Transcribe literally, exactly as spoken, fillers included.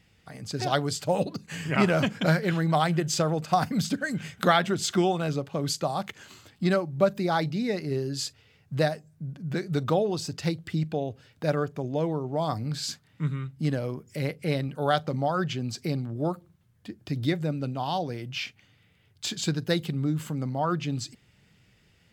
As I was told, yeah. you know, uh, and reminded several times during graduate school and as a postdoc, you know, but the idea is that the, the goal is to take people that are at the lower rungs, mm-hmm. you know, and, and or at the margins and work to, to give them the knowledge to, so that they can move from the margins